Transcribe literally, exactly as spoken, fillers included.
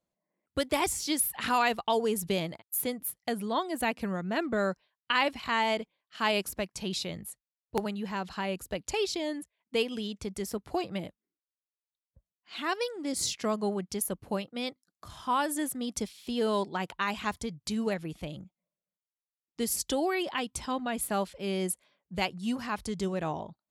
But that's just how I've always been. Since as long as I can remember, I've had high expectations. But when you have high expectations, they lead to disappointment. Having this struggle with disappointment causes me to feel like I have to do everything. The story I tell myself is that you have to do it all.